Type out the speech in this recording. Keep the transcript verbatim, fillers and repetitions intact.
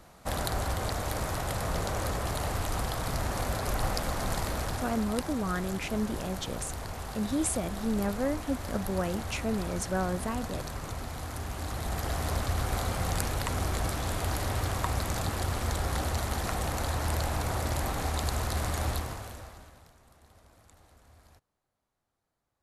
So I mowed the lawn and trimmed the edges, and he said he never had a boy trim it as well as I did.